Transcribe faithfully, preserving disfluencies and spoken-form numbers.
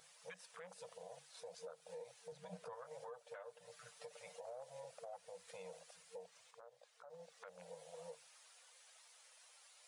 Its principle, since that day, has been thoroughly worked out in practically all the important fields of both the print and feminine world.